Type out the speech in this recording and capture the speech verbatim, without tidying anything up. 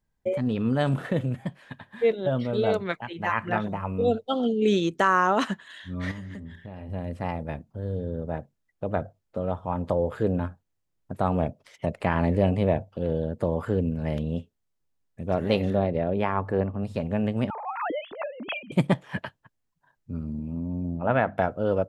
สนิมเริ่มขึ้น ขึ้น เริ่มเป็นแบบเริ่มแบบสีดำแล้วดาร์กดำดค่ะเริ่มต้องหลีตาว่า ำอืมใช่ใช่ใช่แบบเออแบบก็แบบตัวละครโตขึ้นเนาะก็ต้องแบบจัดการในเรื่องที่แบบเออโตขึ้นอะไรอย่างนี้แล้วก็ใช่เร่งด้วยค่ะเดี๋ยวยาวเกินคนเขียนก็นึกไม่ออก อืมแล้วแบบแบบเออแบบ